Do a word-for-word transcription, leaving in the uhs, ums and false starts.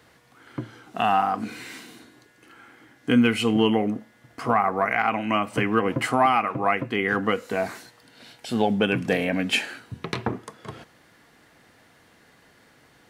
Um, then there's a little pry right. I don't know if they really tried it right there, but uh, it's a little bit of damage.